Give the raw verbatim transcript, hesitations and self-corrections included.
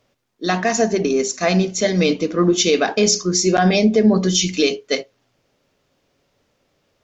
La casa tedesca inizialmente produceva esclusivamente motociclette.